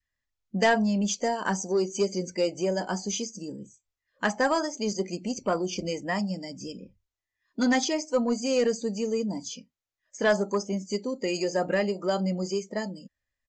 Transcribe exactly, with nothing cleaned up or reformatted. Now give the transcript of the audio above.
Давняя мечта освоить сестринское дело осуществилась. Оставалось лишь закрепить полученные знания на деле. Но начальство музея рассудило иначе. Сразу после института ее забрали в главный музей страны.